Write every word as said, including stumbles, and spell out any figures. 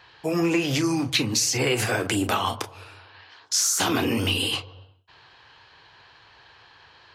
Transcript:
Only you can save her, Bebop. Summon me.